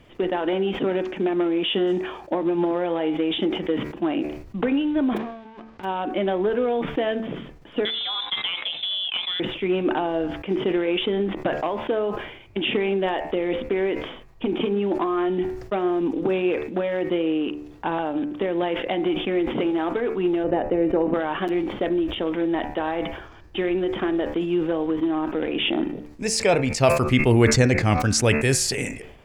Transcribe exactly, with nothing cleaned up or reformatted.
without any sort of commemoration or memorialization to this point. Bringing them home um, in a literal sense, certainly a stream of considerations, but also ensuring that their spirits continue on from where, where they, um, their life ended here in Saint Albert. We know that there's over one hundred seventy children that died during the time that the U-ville was in operation. This has got to be tough for people who attend a conference like this.